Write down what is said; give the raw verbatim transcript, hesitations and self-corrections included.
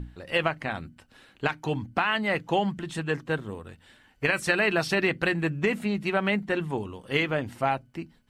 Eva Kant, la compagna e complice del terrore. Grazie a lei la serie prende definitivamente il volo. Eva, infatti,